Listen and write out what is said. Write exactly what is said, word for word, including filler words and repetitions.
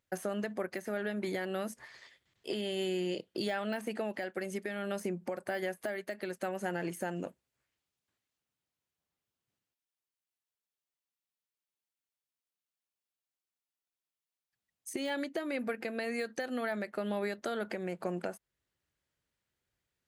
razón de por qué se vuelven villanos. Y, y aún así como que al principio no nos importa, ya hasta ahorita que lo estamos analizando. Sí, a mí también, porque me dio ternura, me conmovió todo lo que me contaste.